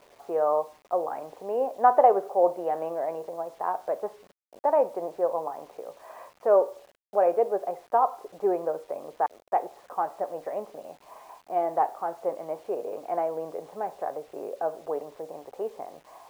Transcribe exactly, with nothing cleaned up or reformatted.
feel aligned to me. Not that I was cold DMing or anything like that, but just that I didn't feel aligned to. So what I did was I stopped doing those things that, that just constantly drained me and that constant initiating, and I leaned into my strategy of waiting for the invitation.